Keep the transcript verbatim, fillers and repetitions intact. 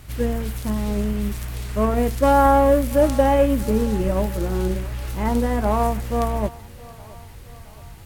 time, for it was the baby Oberon, and that awful